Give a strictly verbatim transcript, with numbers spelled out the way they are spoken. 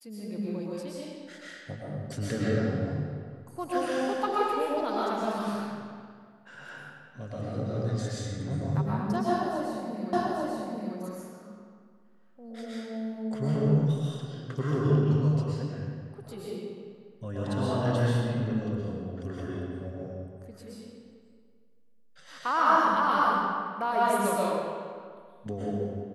수 있는 게 뭐가 있지? 어? 군대 가야 하나? 그건 좀, 그거 딱히 좋은 건 아니지 않나? 아, 남자가 될 수 있는 거? 남자가 될 수 있는 게 뭐가 있을까? 그런 거 어, 별로 없는 것 같은데? 그치? 어, 여자가 될 수 있는 것도 별로 없고. 그치? 아, 아, 나 있어. 뭐,